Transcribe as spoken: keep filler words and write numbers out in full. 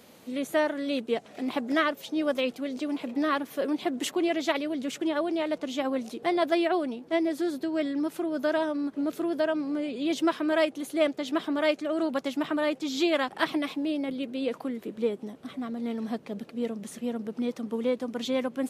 اللي صار ليبيا. نحب نعرف شنو وضعيه ولدي ونحب نعرف ونحب شكون يرجع لي ولدي وشكون يعاوني على ترجع ولدي. انا ضيعوني، انا زوز دول المفروض راهم المفروض راهم يجمعهم رايه الاسلام، تجمعهم رايه العروبه، تجمعهم رايه الجيره. احنا حمينا الليبيه كل في بلادنا، احنا عملنا لهم هكا بكبيرهم بصغيرهم ببناتهم بولادهم برجالهم